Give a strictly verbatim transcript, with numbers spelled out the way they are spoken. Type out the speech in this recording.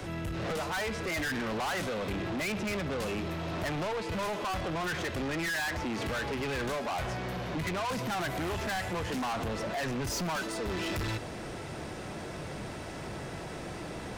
For the highest standard in reliability, maintainability, and lowest total cost of ownership in linear axes for articulated robots, you can always count on Google Track Motion Modules as the smart solution.